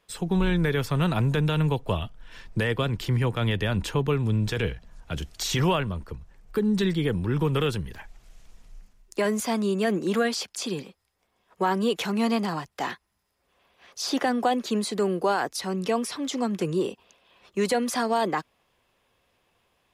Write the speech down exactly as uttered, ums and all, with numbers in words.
소금을 내려서는 안 된다는 것과 내관 김효강에 대한 처벌 문제를 아주 지루할 만큼 끈질기게 물고 늘어집니다. 연산 이 년 일월 십칠일 왕이 경연에 나왔다. 시강관 김수동과 전경 성중엄 등이 유점사와 낙